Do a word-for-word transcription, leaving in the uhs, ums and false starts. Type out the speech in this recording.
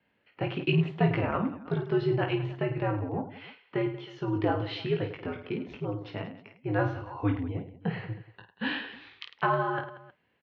taky Instagram, protože na Instagramu teď jsou další lektorky Slonček, je nás hodně. A